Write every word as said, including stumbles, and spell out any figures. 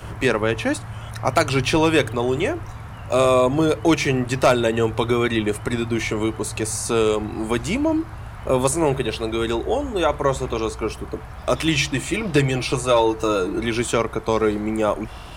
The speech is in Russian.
первая часть, а также «Человек на Луне». Мы очень детально о нем поговорили в предыдущем выпуске с Вадимом. В основном, конечно, говорил он, но я просто тоже скажу, что это отличный фильм. Дамин Шазел — это режиссер, который меня